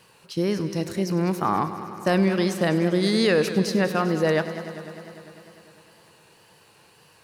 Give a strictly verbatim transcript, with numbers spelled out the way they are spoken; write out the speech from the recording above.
OK, ils ont peut-être raison. Enfin, ça a mûri, ça a mûri, heu, je continue à faire mes allers